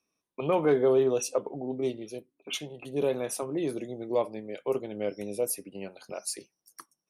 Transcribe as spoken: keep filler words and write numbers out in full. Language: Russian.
Многое говорилось об углублении взаимоотношений Генеральной Ассамблеи с другими главными органами Организации Объединенных Наций.